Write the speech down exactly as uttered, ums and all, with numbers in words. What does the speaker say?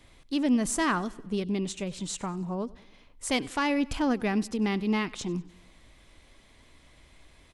Even the South, the administration's stronghold, sent fiery telegrams demanding action.